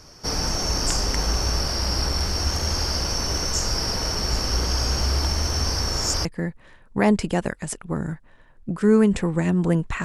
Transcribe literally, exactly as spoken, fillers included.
Sticker ran together, as it were, grew into rambling paths.